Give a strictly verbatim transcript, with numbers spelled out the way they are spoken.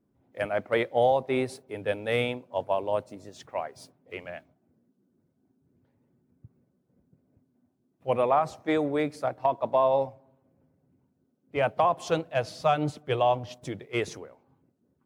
And I pray all this in the name of our Lord Jesus Christ. Amen. For the last few weeks, I talked about the adoption as sons belongs to Israel.